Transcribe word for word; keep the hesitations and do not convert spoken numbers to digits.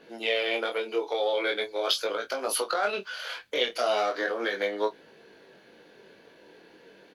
nien abenduko lehenengo aste horretan azokan, eta gero lehenengo